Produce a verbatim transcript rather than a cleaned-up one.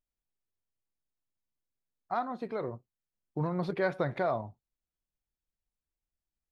Ah, no, sí, claro. Uno no se queda estancado.